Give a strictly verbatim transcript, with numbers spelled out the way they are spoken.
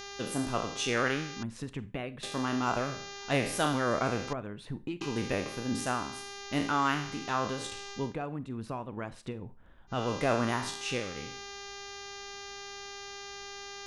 of some public charity. My sister begs for my mother. I have somewhere or other brothers who equally beg for themselves. And I, the eldest, will go and do as all the rest do. I will go and ask charity.